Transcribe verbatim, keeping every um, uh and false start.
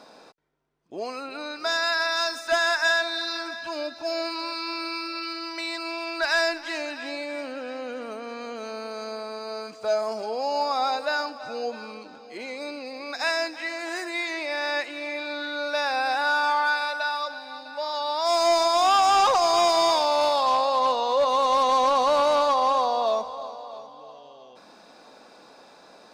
قل ما سألتكم من أجر فهو لكم إن أجري إلا على الله